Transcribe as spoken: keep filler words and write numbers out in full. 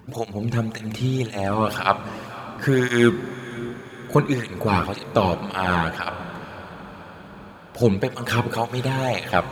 ผมผมทำเต็มที่แล้วอะครับคือคนอื่นกว่าเขาจะตอบมาครับผมไปบังคับเขาไม่ได้ครับ